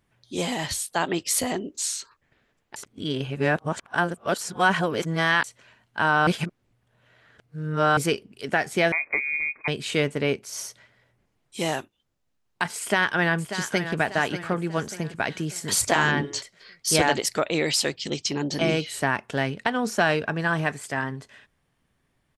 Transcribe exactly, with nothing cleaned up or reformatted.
Yes, that makes sense. Yeah, as well, isn't that? Uh, is it? That's the other. Make sure that it's. Yeah. A stand. I mean, I'm just thinking about that. You probably want to think about a decent stand, stand so yeah. that it's got air circulating underneath. Exactly. And also, I mean, I have a stand.